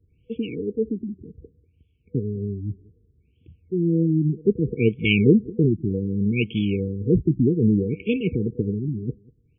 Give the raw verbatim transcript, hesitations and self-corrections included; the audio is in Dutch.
Dus nee, het was niet interessant. Het was uiteindelijk op Nike hoofdkwartier in New York en ik had het gewoon